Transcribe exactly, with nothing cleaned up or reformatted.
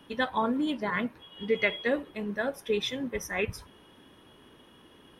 The only ranked detective in the station besides